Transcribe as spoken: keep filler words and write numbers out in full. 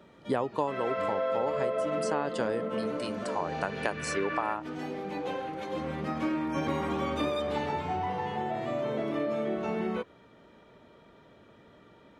有個老婆婆喺尖沙咀緬甸台等緊小巴。